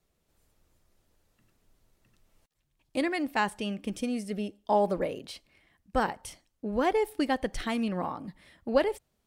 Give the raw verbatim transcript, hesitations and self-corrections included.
Intermittent fasting continues to be all the rage. But what if we got the timing wrong? What if